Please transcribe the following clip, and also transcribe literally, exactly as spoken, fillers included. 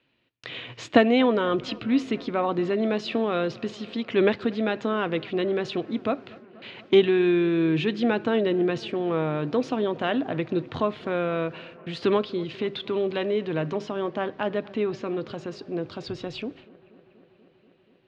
Cette année, on a un petit plus, c'est qu'il va y avoir des animations, heu, spécifiques le mercredi matin avec une animation hip-hop et le jeudi matin, une animation, heu, danse orientale avec notre prof, heu, justement qui fait tout au long de l'année de la danse orientale adaptée au sein de notre assoc notre association.